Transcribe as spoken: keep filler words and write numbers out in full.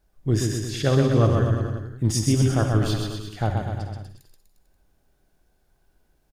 was Shelley Glover in Stephen Harper's Cabinet.